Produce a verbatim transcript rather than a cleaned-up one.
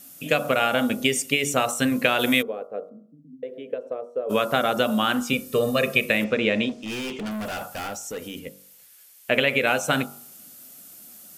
का प्रारंभ किसके शासन काल में हुआ था? का शासन हुआ था राजा मानसिंह तोमर के टाइम पर, यानी एक नंबर आपका सही है। अगला कि राजस्थान